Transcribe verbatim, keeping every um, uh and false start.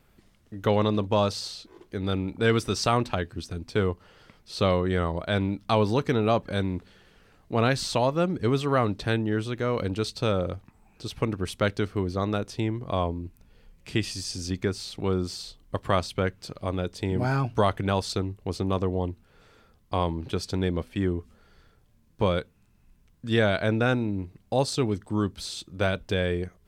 going on the bus, and then there was the Sound Tigers then too. So, you know, and I was looking it up, and when I saw them, it was around ten years ago, and just to just put into perspective who was on that team, um, Casey Cizikas was a prospect on that team. Wow. Brock Nelson was another one, um, just to name a few. But, yeah, and then also with groups that day,